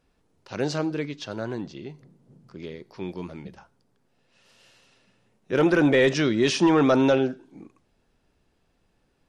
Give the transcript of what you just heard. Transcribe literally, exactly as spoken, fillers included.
다른 사람들에게 전하는지 그게 궁금합니다. 여러분들은 매주 예수님을 만날